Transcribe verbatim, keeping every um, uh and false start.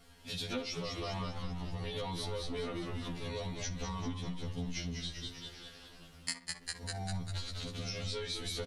Ведь так, что она поменялась размером, немного чуть-чуть получилось. Вот, тут уже в зависимости от